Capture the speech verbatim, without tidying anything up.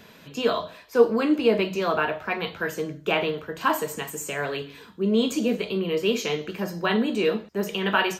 deal. So it wouldn't be a big deal about a pregnant person getting pertussis necessarily. We need to give the immunization because when we do, those antibodies